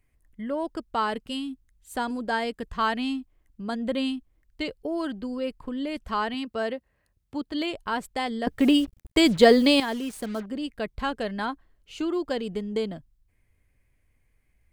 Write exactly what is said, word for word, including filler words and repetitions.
लोक पार्कें, सामुदायक थाह्‌रें, मंदरें ते होर दुए खु'ल्ले थाह्‌रें पर पुतले आस्तै लकड़ी ते जलने आह्‌ली समग्गरी कट्ठा करना शुरू करी दिंदे न।